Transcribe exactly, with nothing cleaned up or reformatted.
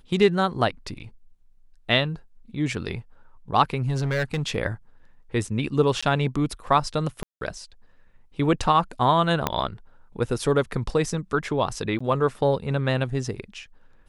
He did not like tea, and, usually, rocking his American chair, his neat little shiny boots crossed on the footrest, he would talk on and on with a sort of complacent virtuosity wonderful in a man of his age,